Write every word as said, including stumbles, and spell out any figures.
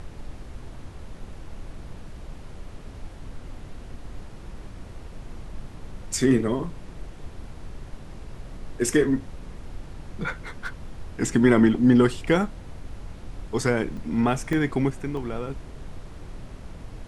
Sí, ¿no? Es que, es que mira, mi, mi lógica, o sea, más que de cómo estén dobladas,